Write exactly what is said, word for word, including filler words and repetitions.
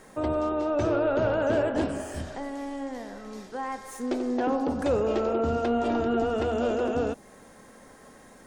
And that's no good.